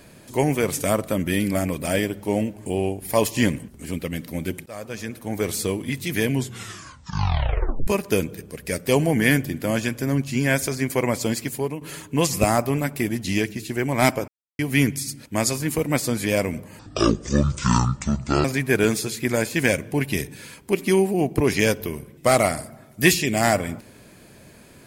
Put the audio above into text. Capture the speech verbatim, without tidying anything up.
Conversar também lá no Dair com o Faustino. Juntamente com o deputado, a gente conversou e tivemos... Importante, porque até o momento, então, a gente não tinha essas informações que foram nos dadas naquele dia que estivemos lá, para ouvintes. Mas as informações vieram ao contento das lideranças que lá estiveram. Por quê? Porque o, o projeto para destinar